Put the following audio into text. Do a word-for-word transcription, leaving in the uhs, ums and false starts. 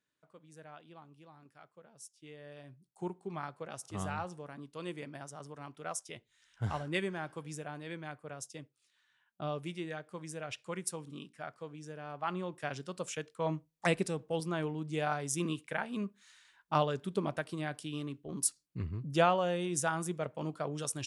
Ako vyzerá ilang ilang, ako rastie kurkuma, ako rastie Aha. zázvor, ani to nevieme a zázvor nám tu rastie. Ale nevieme, ako vyzerá, nevieme, ako rastie. Uh, vidieť, ako vyzerá škoricovník, ako vyzerá vanilka, že toto všetko, aj keď to poznajú ľudia aj z iných krajín, ale tuto má taký nejaký iný punc. Uh-huh. Ďalej Zanzibar ponúka úžasné